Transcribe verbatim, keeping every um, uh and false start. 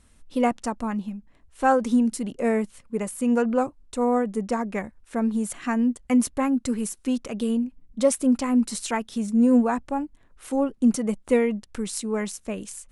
He leapt upon him, felled him to the earth with a single blow, tore the dagger from his hand, and sprang to his feet again, just in time to strike his new weapon full into the third pursuer's face.